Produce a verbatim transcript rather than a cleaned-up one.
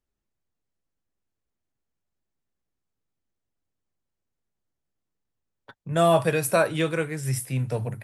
No, pero esta yo creo que es distinto